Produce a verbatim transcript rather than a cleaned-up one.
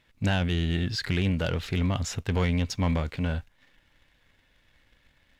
när vi skulle in där och filma. Så att det var inget som man bara kunde